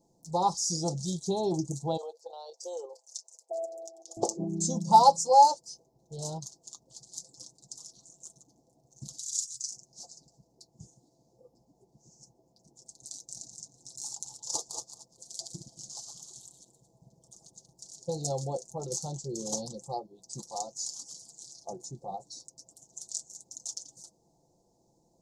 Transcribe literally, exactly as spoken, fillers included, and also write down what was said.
boxes of D K we can play with tonight, too. Two pots left? Yeah. Depending on what part of the country you're in, there'll probably be two pots. Or two pots.